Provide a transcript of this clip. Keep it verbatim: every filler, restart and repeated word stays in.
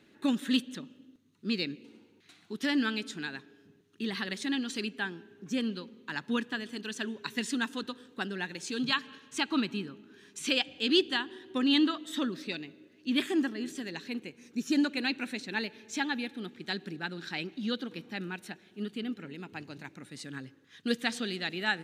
conflicto. Miren, ustedes no han hecho nada y las agresiones no se evitan yendo a la puerta del centro de salud a hacerse una foto cuando la agresión ya se ha cometido. Se evita poniendo soluciones. Y dejen de reírse de la gente, diciendo que no hay profesionales. Se han abierto un hospital privado en Jaén y otro que está en marcha y no tienen problemas para encontrar profesionales. Nuestra solidaridad